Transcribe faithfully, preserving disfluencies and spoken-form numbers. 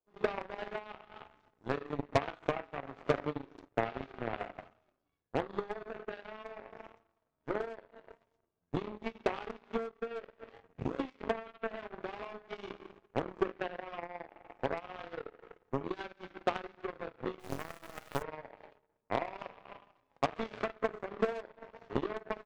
पूरा हो जाएगा, लेकिन पांच साल का मुस्तकिल तारीख में आया। उन लोगों से कह रहा हूं जो जिनकी तारीखों से भीख मांगते हैं उदारों की, उनसे कह रहा हूं पुराना दुनिया की तारीखों में भीख मांगना छोड़ो और हकीकत को समझो।